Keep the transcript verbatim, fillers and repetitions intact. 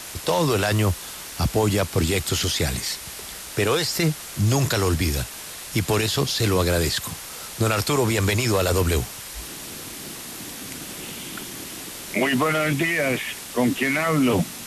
todo el año apoya proyectos sociales, pero este nunca lo olvida y por eso se lo agradezco. Don Arturo, bienvenido a la W. Muy buenos días, ¿con quién hablo?